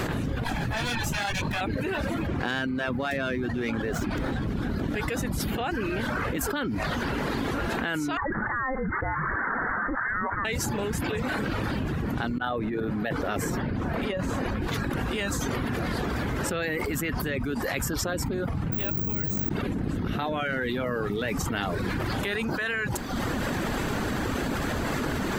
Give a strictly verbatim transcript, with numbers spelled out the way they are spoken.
I don't understand. And uh, why are you doing this? Because it's fun. It's fun. And so nice mostly. And now you met us. Yes. Yes. So is it a good exercise for you? Yeah, of course. How are your legs now? Getting better.